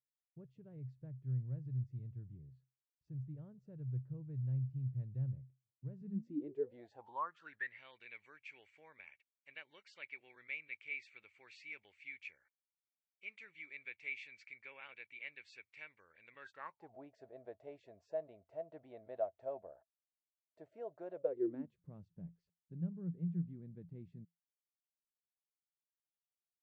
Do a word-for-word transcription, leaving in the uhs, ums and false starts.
What should I expect during residency interviews? Since the onset of the COVID nineteen pandemic, residency interviews have largely been held in a virtual format, and that looks like it will remain the case for the foreseeable future. Interview invitations can go out at the end of September, and the most active weeks of invitation sending tend to be in mid-October. To feel good about your match prospects, the number of interview invitations